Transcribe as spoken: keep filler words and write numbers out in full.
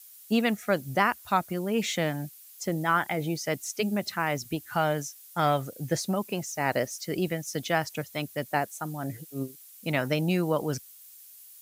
even for that population to not, as you said, stigmatize because of the smoking status, to even suggest or think that that's someone who, you know, they knew what was